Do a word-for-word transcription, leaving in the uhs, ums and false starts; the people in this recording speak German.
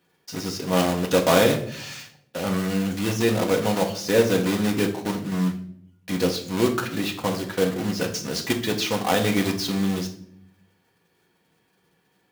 Das ist immer mit dabei. Ähm, wir sehen aber immer noch sehr, sehr wenige Kunden, die das wirklich konsequent umsetzen. Es gibt jetzt schon einige, die zumindest